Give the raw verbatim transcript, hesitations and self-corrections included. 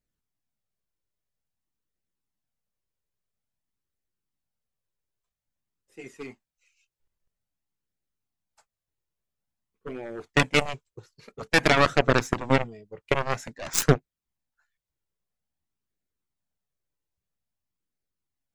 Sí, sí. Como usted tiene, usted trabaja para servirme, ¿por qué no me hace caso?